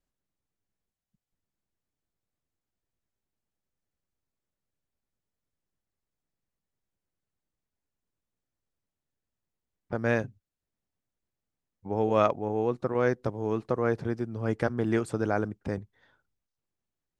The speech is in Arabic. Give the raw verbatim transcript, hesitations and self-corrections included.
تمام. وهو وهو والتر وايت، طب هو والتر وايت ريدي ان هو يكمل ليه قصاد العالم التاني؟